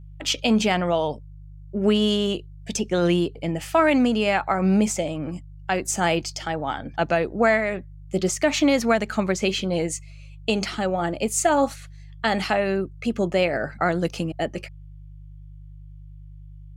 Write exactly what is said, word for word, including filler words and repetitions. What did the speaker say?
In general, we, particularly in the foreign media, are missing outside Taiwan about where the discussion is, where the conversation is in Taiwan itself, and how people there are looking at the